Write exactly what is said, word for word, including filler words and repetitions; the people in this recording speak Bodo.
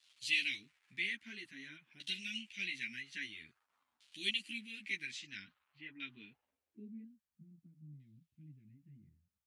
जेराव बे फालिथाया हादोरनां फालिजानाय जायो। बयनिख्रुइबो गेदेरसिना जेब्लाबो क'विल मन्टागुआव फालिजानाय जायो।